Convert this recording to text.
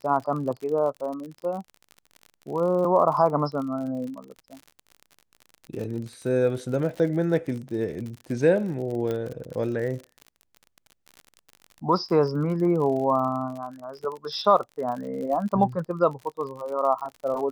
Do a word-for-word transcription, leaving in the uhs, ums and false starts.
ساعة كاملة كده، فاهم انت، و- واقرا حاجة مثلا وانا نايم ولا بتاع. يعني بس بس ده محتاج منك الت- الالتزام و... ولا ايه؟ بص يا زميلي، هو يعني عايز أقول مش شرط يعني يعني انت مم. ممكن تبدأ بخطوة صغيرة، حتى لو